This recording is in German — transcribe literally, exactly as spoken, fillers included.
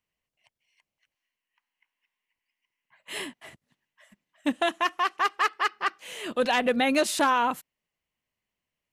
Und eine Menge Schaf.